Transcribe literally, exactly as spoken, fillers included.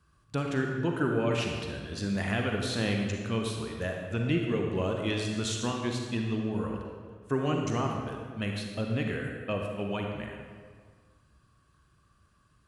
Doctor Booker Washington is in the habit of saying jocosely that the Negro blood is the strongest in the world, for one drop of it makes a nigger of a white man.